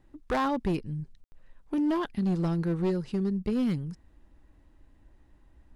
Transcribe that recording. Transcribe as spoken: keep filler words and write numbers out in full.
browbeaten. We're not any longer real human beings.